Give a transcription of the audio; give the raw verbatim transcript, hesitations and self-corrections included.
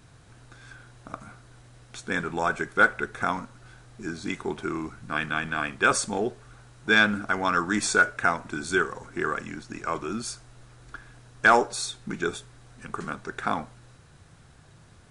Uh, standard logic vector count is equal to nine nine nine decimal, then I want to reset count to zero. Here I use the others. Else, we just increment the count.